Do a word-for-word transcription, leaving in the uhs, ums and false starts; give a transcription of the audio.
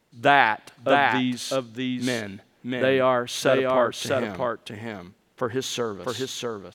that, that of these, of these men. men. They are set, they apart, are set to apart to him for his service. For his service.